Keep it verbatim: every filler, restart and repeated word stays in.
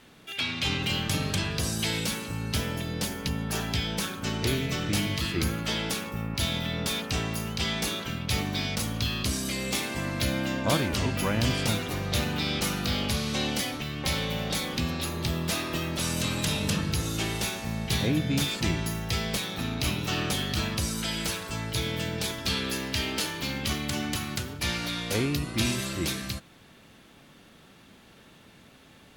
A B C. Audio Brand Center. A B C. A B C.